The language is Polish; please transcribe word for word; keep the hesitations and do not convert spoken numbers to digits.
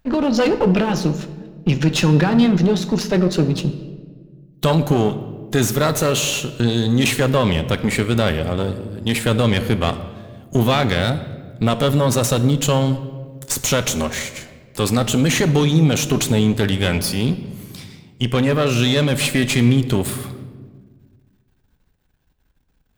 tego rodzaju obrazów i wyciąganiem wniosków z tego, co widzi. Tomku, ty zwracasz y, nieświadomie, tak mi się wydaje, ale nieświadomie chyba, uwagę na pewną zasadniczą sprzeczność. To znaczy my się boimy sztucznej inteligencji i ponieważ żyjemy w świecie mitów,